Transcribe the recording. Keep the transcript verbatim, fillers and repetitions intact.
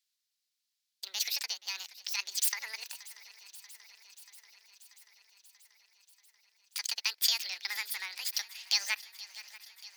yirmi beş kuruşa tabii yani güzel bir cips falan alınabilirdi. Tabii tabii ben şeyi hatırlıyorum. Ramazan zamanında çok biraz uzak